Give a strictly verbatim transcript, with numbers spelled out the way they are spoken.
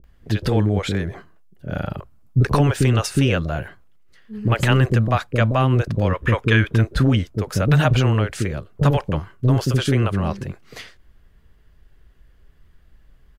till tolv år säger vi. Det kommer finnas fel där. Man kan inte backa bandet bara och plocka ut en tweet och så här, den här personen har gjort fel. Ta bort dem. De måste försvinna från allting.